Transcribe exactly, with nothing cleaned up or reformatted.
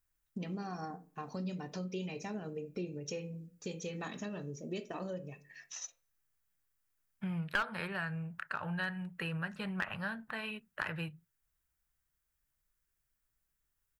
Nếu mà à không, nhưng mà thông tin này chắc là mình tìm ở trên trên trên mạng chắc là mình sẽ biết rõ hơn nhỉ. Ừ, tớ nghĩ là cậu nên tìm ở trên mạng á, tại tại vì